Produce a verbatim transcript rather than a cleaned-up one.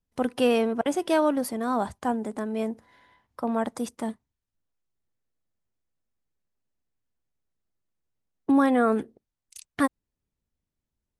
porque me parece que ha evolucionado bastante también como artista. Bueno,